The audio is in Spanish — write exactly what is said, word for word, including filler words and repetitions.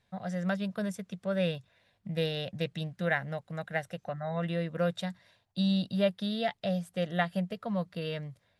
¿no? O sea, es más bien con ese tipo de, de, de pintura, no, no creas que con óleo y brocha. Y, y aquí, este, la gente como que